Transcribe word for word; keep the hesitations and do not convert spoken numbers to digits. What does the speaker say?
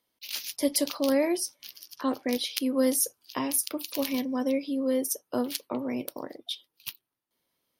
To Tolkaier's outrage, he was asked beforehand whether he was of Arryn origin.